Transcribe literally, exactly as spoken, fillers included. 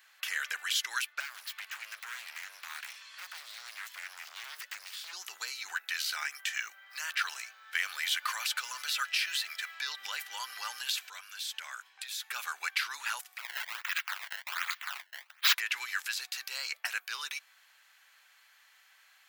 Care that restores balance between the brain and body, helping you and your family live and heal the way you were designed to. Naturally, families across Columbus are choosing to build lifelong wellness from the start. Discover what true health... Schedule your visit today at Ability...